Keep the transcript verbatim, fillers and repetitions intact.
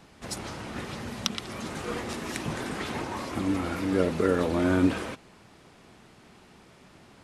We got a barrel end.